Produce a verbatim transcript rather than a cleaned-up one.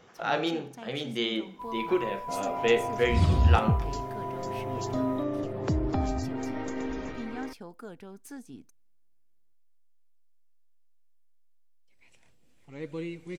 I mean, I mean, they they could have a very very good lung. 并要求各州自己。Alright, buddy.